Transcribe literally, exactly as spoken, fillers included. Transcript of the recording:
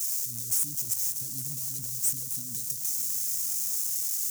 There's features that you can buy the Dark Smoke, you can get the